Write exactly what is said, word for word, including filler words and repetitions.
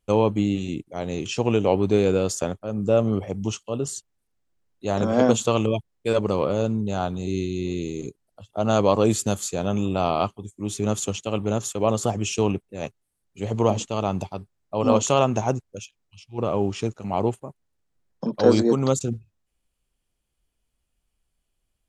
هو بي يعني شغل العبودية ده اصلا يعني فاهم، ده ما بحبوش خالص. يعني بحب تمام. اشتغل لوحدي كده بروقان يعني. انا ابقى رئيس نفسي، يعني انا اللي اخد فلوسي بنفسي واشتغل بنفسي وابقى انا صاحب الشغل بتاعي. مش بحب اروح اشتغل عند حد، او لو اشتغل عند حد تبقى شركة مشهورة او شركة معروفة، او ممتاز يكون جدا. مثلا